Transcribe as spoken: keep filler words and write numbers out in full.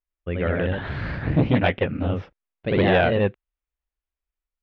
guarded. You're not getting those. But yeah, it's